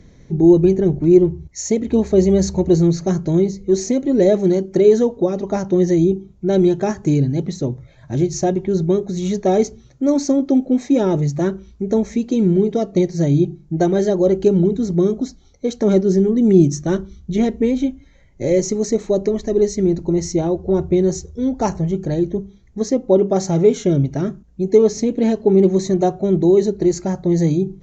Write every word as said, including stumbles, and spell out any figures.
boa, bem tranquilo. Sempre que eu vou fazer minhas compras nos cartões, eu sempre levo, né, três ou quatro cartões aí na minha carteira, né, pessoal? A gente sabe que os bancos digitais não são tão confiáveis, tá? Então fiquem muito atentos aí, ainda mais agora que muitos bancos estão reduzindo limites, tá? De repente, é, se você for até um estabelecimento comercial com apenas um cartão de crédito, você pode passar vexame, tá? Então eu sempre recomendo você andar com dois ou três cartões aí